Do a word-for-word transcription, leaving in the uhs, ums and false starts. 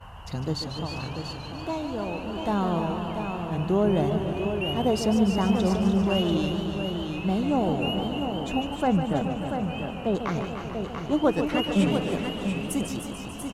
成的时候啊，应该有遇到很多人，他的生命当中因为没有充分的被爱，又或者他觉得自己